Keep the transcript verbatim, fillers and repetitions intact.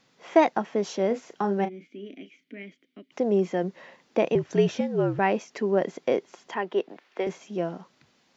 Fed officials on Wednesday expressed optimism that inflation will rise towards its target this year